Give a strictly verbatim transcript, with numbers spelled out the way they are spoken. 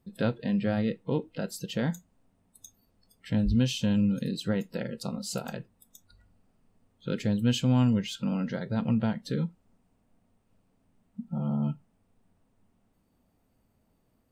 lift up and drag it. Oh, that's the chair. Transmission is right there. It's on the side. So the transmission one, we're just going to want to drag that one back too. Uh,